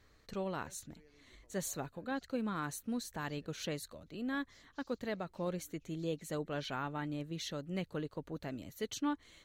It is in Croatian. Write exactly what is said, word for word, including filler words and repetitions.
kontrola astme. Za svakoga tko ima astmu starijeg od šest godina, ako treba koristiti lijek za ublažavanje više od nekoliko puta mjesečno,